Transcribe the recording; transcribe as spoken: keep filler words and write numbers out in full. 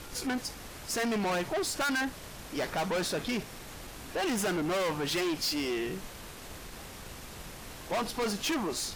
Sammy morre com o Stunner. E acabou isso aqui. Feliz ano novo, gente. Pontos positivos.